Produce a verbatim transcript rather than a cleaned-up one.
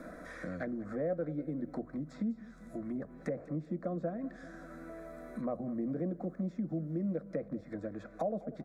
Ja. En hoe verder je in de cognitie, hoe meer technisch je kan zijn. Maar hoe minder in de cognitie, hoe minder technisch je kan zijn. Dus alles wat je